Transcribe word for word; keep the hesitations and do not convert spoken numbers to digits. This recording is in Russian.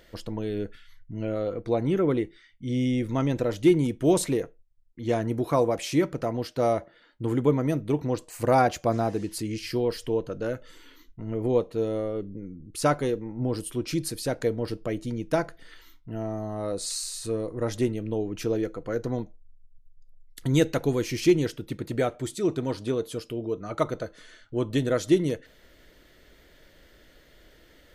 Потому что мы э, планировали и в момент рождения, и после я не бухал вообще, потому что ну, в любой момент вдруг может врач понадобиться, еще что-то, да. Вот, э, всякое может случиться, всякое может пойти не так э, с рождением нового человека, поэтому нет такого ощущения, что типа тебя отпустил, и ты можешь делать все, что угодно. А как это? Вот день рождения,